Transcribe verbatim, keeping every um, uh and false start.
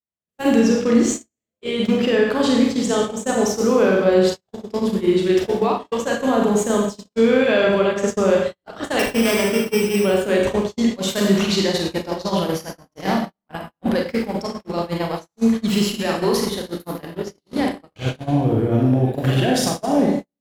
fan de The Police. Et donc, euh, quand j'ai vu qu'il faisait un concert en solo, euh, bah, j'étais trop contente, je voulais, je voulais trop voir. On s'attend à danser un petit peu, euh, voilà, que ce soit... Après, ça va être une vague un peu posée, voilà, ça va être tranquille. Moi, je suis fan depuis que j'ai l'âge de quatorze ans, j'en ai cinquante et un. Voilà. On peut être que content de pouvoir venir voir ça. Il fait super beau, c'est le château de Fontainebleau, c'est génial. J'attends euh, un moment convivial, sympa, et